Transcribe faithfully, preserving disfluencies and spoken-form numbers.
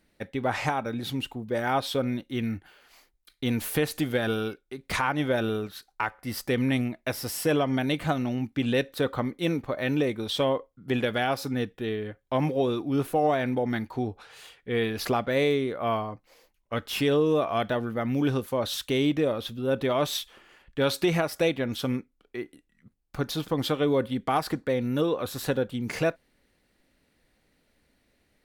at det var her, der ligesom skulle være sådan en, en festival, karnevalsagtig stemning. Altså selvom man ikke havde nogen billet til at komme ind på anlægget, så ville der være sådan et øh, område ude foran, hvor man kunne øh, slappe af og, og chill, og der ville være mulighed for at skate og så videre. Det er også det, er også det her stadion, som øh, på et tidspunkt så river de basketbanen ned, og så sætter de en klat